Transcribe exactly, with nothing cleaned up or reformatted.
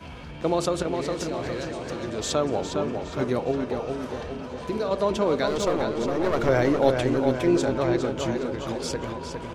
咁我手上我手上就叫做雙簧管，佢叫 O 嘅 O 嘅。點解我當初會揀咗雙簧管咧？因為佢喺樂團裏面經常都係一個主角嘅角色。